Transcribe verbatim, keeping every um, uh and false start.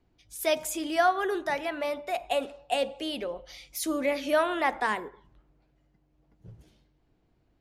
Se exilió voluntariamente en Epiro, su región natal.